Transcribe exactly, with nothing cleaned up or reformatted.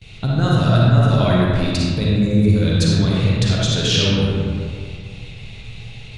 Another, another, I repeated, bent near her till my head touched her shoulder.